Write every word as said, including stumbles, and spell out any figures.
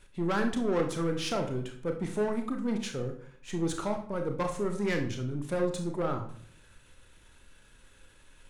He ran towards her and shouted, but before he could reach her, she was caught by the buffer of the engine and fell to the ground.